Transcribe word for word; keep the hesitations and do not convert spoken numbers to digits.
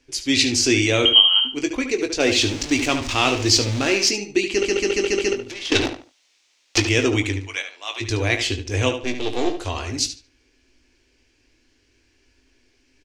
Vision C E O, with a quick invitation to become part of this amazing beacon vision. Together we can put our love into action to help people of all kinds